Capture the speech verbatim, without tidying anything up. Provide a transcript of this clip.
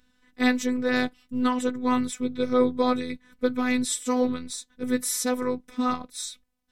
entering there not at once with the whole body, but by instalments of its several parts.